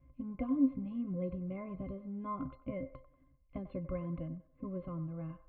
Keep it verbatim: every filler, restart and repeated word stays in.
"In God's name, Lady Mary, that is not it," answered Brandon, who was on the raft.